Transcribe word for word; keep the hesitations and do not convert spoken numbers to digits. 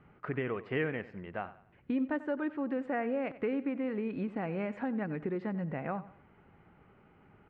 그대로 재현했습니다. 임파서블 푸드사의 데이비드 리 이사의 설명을 들으셨는데요.